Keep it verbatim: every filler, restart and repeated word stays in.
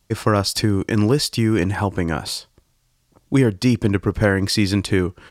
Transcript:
for us to enlist you in helping us. We are deep into preparing Season two,